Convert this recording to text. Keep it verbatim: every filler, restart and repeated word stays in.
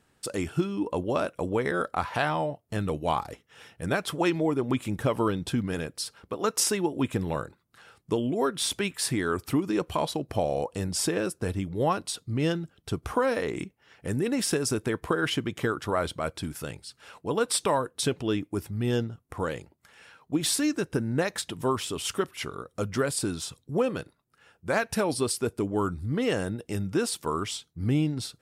a who, a what, a where, a how, and a why. And that's way more than we can cover in two minutes, but let's see what we can learn. The Lord speaks here through the Apostle Paul and says that he wants men to pray, and then he says that their prayer should be characterized by two things. Well, let's start simply with men praying. We see that the next verse of Scripture addresses women. That tells us that the word men in this verse means